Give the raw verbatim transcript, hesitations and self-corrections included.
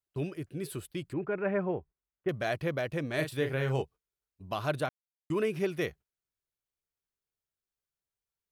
तुम इतनी सुस्ती क्यों कर रहे हो कि बैठे बैठे मैच देख रहे हो? बाहर जाकर क्यों नहीं खेलते?